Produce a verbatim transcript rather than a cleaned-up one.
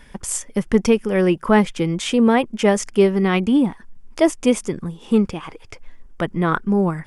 If particularly questioned, she might just give an idea, just distantly hint at it, but not more.